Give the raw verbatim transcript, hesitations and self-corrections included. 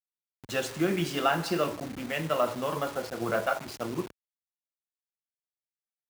Gestió i vigilància del compliment de les normes de seguretat i salut